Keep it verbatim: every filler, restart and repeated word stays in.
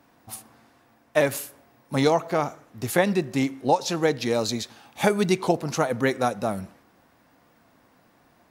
If Mallorca defended deep, lots of red jerseys, how would they cope and try to break that down?